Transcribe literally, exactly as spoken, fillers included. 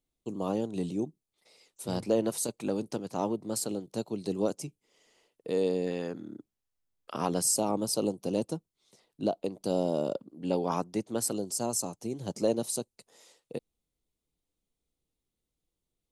معين لليوم. مم. فهتلاقي نفسك لو انت متعود مثلا تاكل دلوقتي آم، على الساعة مثلا تلاتة، لا انت لو عديت مثلا ساعة ساعتين هتلاقي نفسك